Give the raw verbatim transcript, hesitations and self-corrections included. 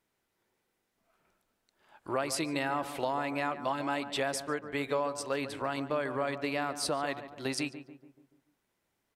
Racing now, flying out, my mate Jasper at big odds, leads Rainbow Road the outside. Lizzie